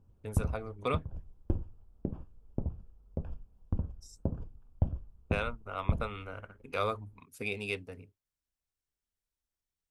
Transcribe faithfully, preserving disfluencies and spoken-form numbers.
ينزل حجز الكرة. فعلا عامة جوابك فاجئني جدا يعني.